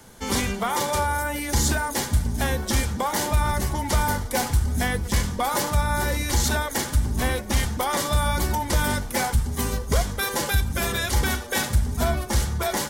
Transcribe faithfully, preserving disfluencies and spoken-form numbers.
De bala e chapa, é de bala com baca, é de bala e chapa, é de bala com baca.